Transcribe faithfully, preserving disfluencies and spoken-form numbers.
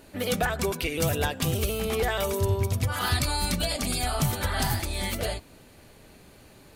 mi bá gòkè ọ̀la kì í yá o.